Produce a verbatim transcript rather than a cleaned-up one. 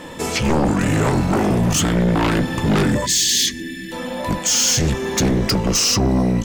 Fury arose in my place. It seeped into the soul